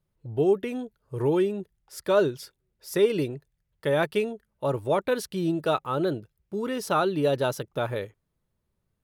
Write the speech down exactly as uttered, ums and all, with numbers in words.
Boating, rowing, sculls, selling, kayaking और water skiing का आनंद पूरे साल लिया जा सकता है।